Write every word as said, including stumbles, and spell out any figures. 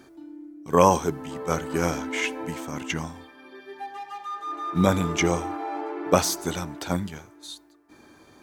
راه بی برگشت بی فرجام. من اینجا بس دلم تنگ است،